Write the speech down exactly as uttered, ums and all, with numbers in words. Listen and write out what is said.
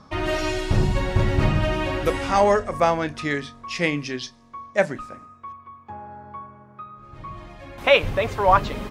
The power of volunteers changes everything. Hey, thanks for watching.